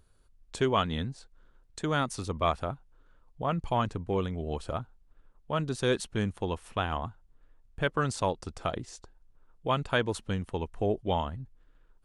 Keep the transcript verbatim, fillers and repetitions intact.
two onions, two ounces of butter, one pint of boiling water, one dessertspoonful of flour, pepper and salt to taste, one tablespoonful of port wine,